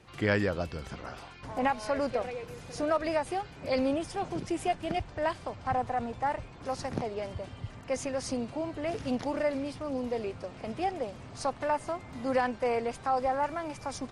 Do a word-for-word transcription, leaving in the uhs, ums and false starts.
que haya gato encerrado. En absoluto. Es una obligación. El ministro de Justicia tiene plazos para tramitar los expedientes, que si los incumple, incurre él mismo en un delito. ¿Entiende? Esos plazos, durante el estado de alarma, han estado